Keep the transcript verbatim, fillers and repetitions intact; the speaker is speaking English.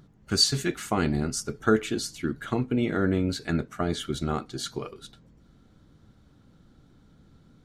Pacific Finance the purchase through company earnings and the price was not disclosed.